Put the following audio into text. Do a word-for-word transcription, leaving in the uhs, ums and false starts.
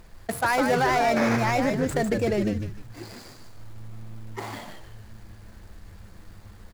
بس عايزه بقى يعني عايزه فلوس قد كده دي.